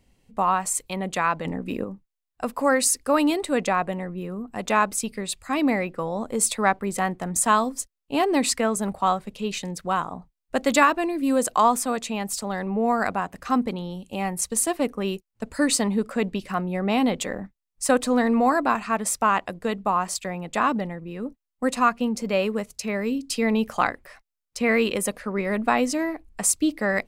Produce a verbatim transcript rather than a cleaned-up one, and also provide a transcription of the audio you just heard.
boss in a job interview. Of course, going into a job interview, a job seeker's primary goal is to represent themselves and their skills and qualifications well. But the job interview is also a chance to learn more about the company and specifically the person who could become your manager. So to learn more about how to spot a good boss during a job interview, we're talking today with Terry Tierney Clark. Terry is a career advisor, a speaker,